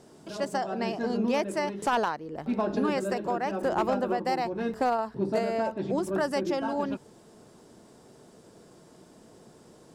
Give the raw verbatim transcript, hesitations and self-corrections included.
și să ne înghețe salariile. Nu este corect, având în vedere că de unsprezece luni